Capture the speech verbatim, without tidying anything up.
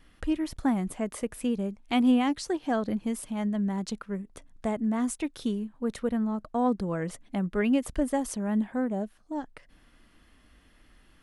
Peter's plans had succeeded, and he actually held in his hand the magic root, that master key which would unlock all doors and bring its possessor unheard of luck.